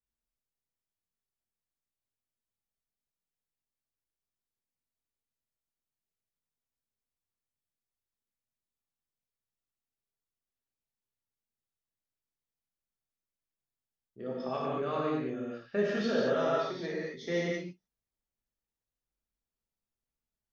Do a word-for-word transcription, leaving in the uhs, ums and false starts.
Yok abi niye alayım ya? He şu sıralar abi şimdi şey